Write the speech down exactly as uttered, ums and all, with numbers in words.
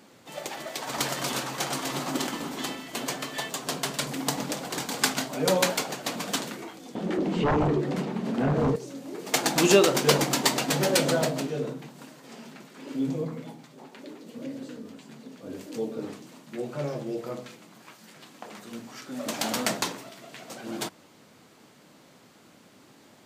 Alo. Şey, nerede? Buca'da. Buca'da, Buca'da. Volkan. Volkan abi, Volkan. Kuşkan.